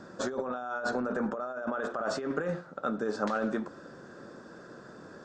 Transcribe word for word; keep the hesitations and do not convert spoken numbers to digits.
Sigo con la segunda temporada de Amar es para siempre, antes Amar en tiempo